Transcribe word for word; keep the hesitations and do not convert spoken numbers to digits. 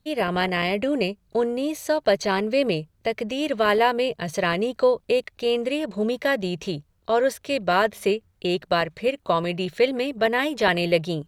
We Ramanaidu ने उन्नीस सौ पचानवे में तकदीरवाला में असरानी को एक केंद्रीय भूमिका दी थी और उसके बाद से एक बार फिर कॉमेडी फिल्में बनाई जाने लगीं।